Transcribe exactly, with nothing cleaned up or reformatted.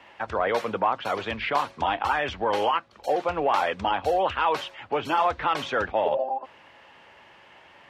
After I opened the box, I was in shock. My eyes were locked open wide. My whole house was now a concert hall.